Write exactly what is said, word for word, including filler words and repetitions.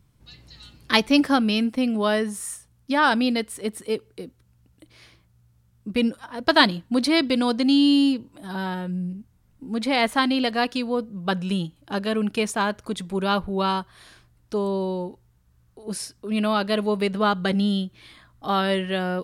I think her main thing was, yeah, I mean, it's it's it, it बिन पता नहीं, मुझे बिनोदिनी अम, मुझे ऐसा नहीं लगा कि वो बदली. अगर उनके साथ कुछ बुरा हुआ तो उस यू you नो know, अगर वो विधवा बनी और